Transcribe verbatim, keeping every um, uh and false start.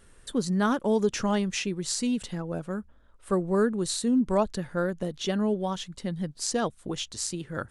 This was not all the triumph she received, however, for word was soon brought to her that General Washington himself wished to see her.